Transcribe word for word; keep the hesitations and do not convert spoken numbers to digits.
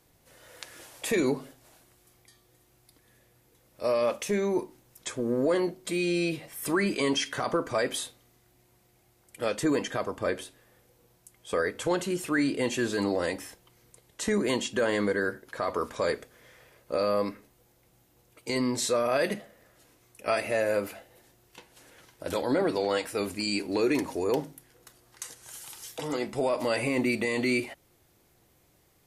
two, uh, two twenty-three inch copper pipes, uh, two inch copper pipes, sorry, twenty-three inches in length, two inch diameter copper pipe. Um, inside I have, I don't remember the length of the loading coil. Let me pull out my handy dandy